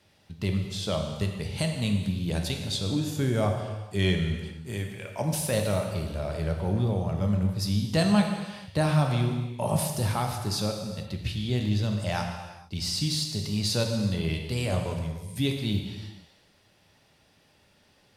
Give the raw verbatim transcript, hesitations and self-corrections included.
dem, som den behandling, vi har tænkt os at udføre, øh, øh, omfatter eller, eller går ud over, eller hvad man nu kan sige. I Danmark, der har vi jo ofte haft det sådan, at det P I A ligesom er det sidste, det er sådan øh, der, hvor vi virkelig